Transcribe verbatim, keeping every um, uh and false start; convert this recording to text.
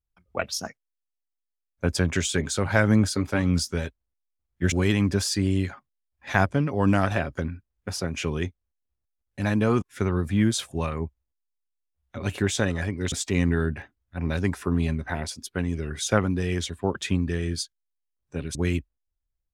on the website. That's interesting. So having some things that you're waiting to see happen or not happen, essentially. And I know for the reviews flow, like you're saying, I think there's a standard. I don't know. I think for me in the past, it's been either seven days or fourteen days that is wait.